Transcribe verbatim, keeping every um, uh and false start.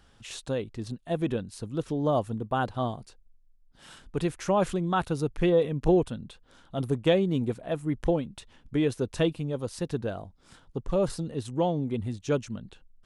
Each state is an evidence of little love and a bad heart. But if trifling matters appear important, and the gaining of every point be as the taking of a citadel, the person is wrong in his judgment.